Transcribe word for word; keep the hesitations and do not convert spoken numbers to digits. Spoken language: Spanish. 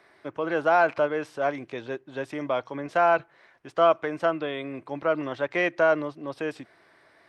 me podrías dar, tal vez alguien que re- recién va a comenzar. Estaba pensando en comprarme una raqueta, no, no sé si